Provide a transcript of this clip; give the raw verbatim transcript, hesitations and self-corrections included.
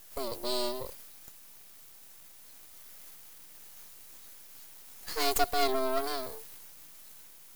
ใครจะไปรู้ล่ะ